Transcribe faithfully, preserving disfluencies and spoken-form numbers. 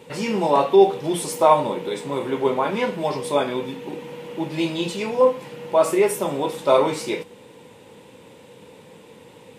Один молоток двусоставной, то есть мы в любой момент можем с вами удлинить его посредством вот второй секции.